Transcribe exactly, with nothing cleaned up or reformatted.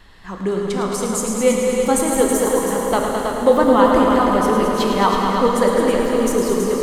Học đường cho học sinh sinh viên và xây dựng xã hội học tập, Bộ Văn hóa Thể thao và Du lịch chỉ đạo hướng dẫn các địa phương sử dụng hiệu